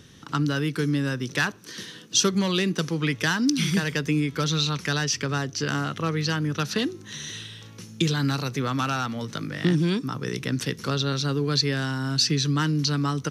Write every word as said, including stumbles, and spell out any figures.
em dedico i m'he dedicat. Soc molt lenta publicant, encara que tingui coses al calaix que vaig revisant i refent. I la narrativa m'agrada molt, també. Vull dir que hem fet coses a dues i a sis mans amb altres